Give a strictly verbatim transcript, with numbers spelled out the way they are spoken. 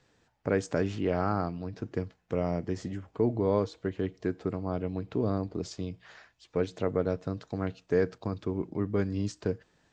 para estagiar, muito tempo para decidir o que eu gosto, porque a arquitetura é uma área muito ampla, assim, você pode trabalhar tanto como arquiteto quanto urbanista,